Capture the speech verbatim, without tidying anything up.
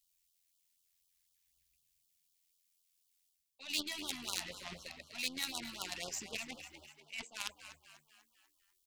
Polignano a mare, forse. Polignano a mare, sicuramente. Esatto.